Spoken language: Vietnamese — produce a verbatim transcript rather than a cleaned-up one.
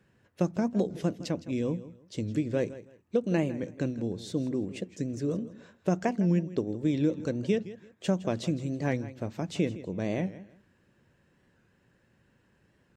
và các bộ phận trọng yếu. Chính vì vậy, lúc này mẹ cần bổ sung đủ chất dinh dưỡng và các nguyên tố vi lượng cần thiết cho quá trình hình thành và phát triển của bé.